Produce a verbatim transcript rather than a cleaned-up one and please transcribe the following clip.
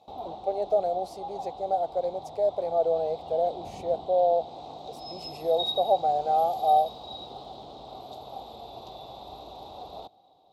Úplně to nemusí být, řekněme, akademické primadony, které už jako spíš žijou z toho jména a